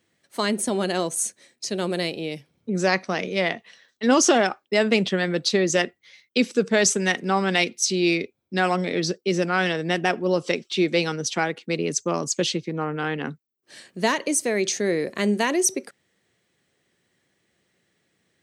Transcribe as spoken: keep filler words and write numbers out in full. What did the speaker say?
find someone else to nominate you. Exactly, yeah. And also the other thing to remember too is that if the person that nominates you no longer is, is an owner, then that, that will affect you being on the strata committee as well, especially if you're not an owner. That is very true. And that is because